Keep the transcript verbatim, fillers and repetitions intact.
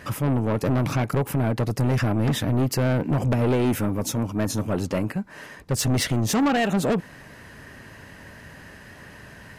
gevonden wordt. En dan ga ik er ook vanuit dat het een lichaam is en niet uh, nog bij leven, wat sommige mensen nog wel eens denken. Dat ze misschien zomaar ergens op...